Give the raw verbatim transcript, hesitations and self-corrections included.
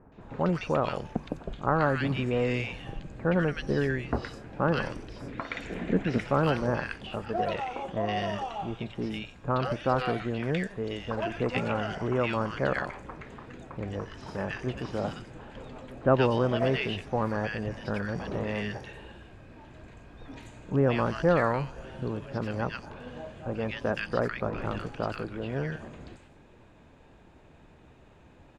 twenty twelve R I D D A Tournament Series Finals. This is the final match of the day, and you can see Tom Pasacco Junior is going to be taking on Leo Montero in this match. This is a double elimination format in this tournament, and Leo Montero, who is coming up against that strike by Tom Pasacco Junior